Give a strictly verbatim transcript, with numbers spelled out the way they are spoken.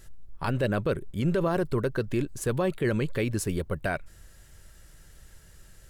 அந்த நபர் இந்த வாரத் தொடக்கத்தில் செவ்வாய்க்கிழமை கைது செய்யப்பட்டார்.